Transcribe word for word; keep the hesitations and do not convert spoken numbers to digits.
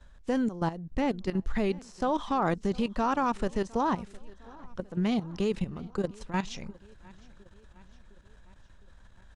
Then the lad begged and prayed so hard that he got off with his life, but the man gave him a good thrashing.